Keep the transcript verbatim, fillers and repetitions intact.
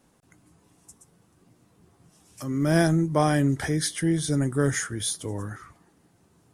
A man buying pastries in a grocery store.